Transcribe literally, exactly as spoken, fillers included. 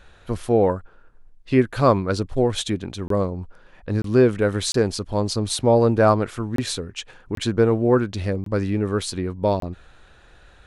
before, he had come as a poor student to Rome, and had lived ever since upon some small endowment for research which had been awarded to him by the University of Bonn.